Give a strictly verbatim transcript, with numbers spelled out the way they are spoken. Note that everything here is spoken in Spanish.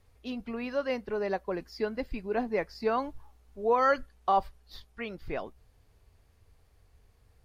Incluido dentro de la colección de figuras de acción World of Springfield.